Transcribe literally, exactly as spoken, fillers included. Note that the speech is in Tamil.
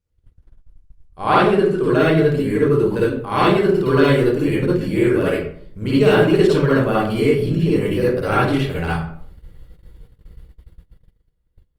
ஆயிரத்து தொள்ளாயிரத்து எழுபது முதல் ஆயிரத்து தொள்ளாயிரத்து எண்பத்தி ஏழு வரை மிக அதிக சம்பளம் வாங்கிய இந்திய நடிகர் ராஜேஷ் கண்ணா.